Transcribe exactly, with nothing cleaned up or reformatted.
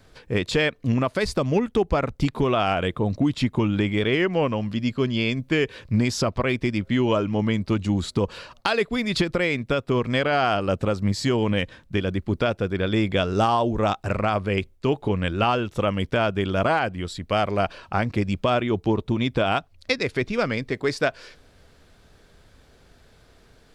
Eh, c'è una festa molto particolare con cui ci collegheremo, non vi dico niente, ne saprete di più al momento giusto. Alle quindici e trenta tornerà la trasmissione della deputata della Lega Laura Ravetto con l'altra metà della radio, si parla anche di pari opportunità ed effettivamente questa